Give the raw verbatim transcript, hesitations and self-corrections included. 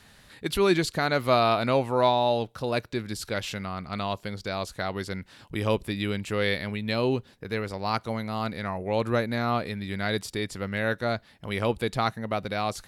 it's really just kind of uh, an overall collective discussion on, on all things Dallas Cowboys, and we hope that you enjoy it. And we know that there is a lot going on in our world right now in the United States of America, and we hope that talking about the Dallas